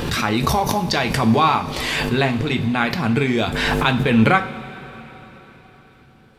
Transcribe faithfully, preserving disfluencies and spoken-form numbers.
ไขข้อข้องใจคำว่าแหล่งผลิตนายทหารเรืออันเป็นรัก